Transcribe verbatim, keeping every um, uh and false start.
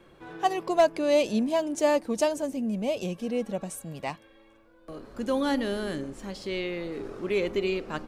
하늘꿈학교의 임향자 교장 선생님의 얘기를 들어봤습니다. 그동안은 사실 우리 애들이 밖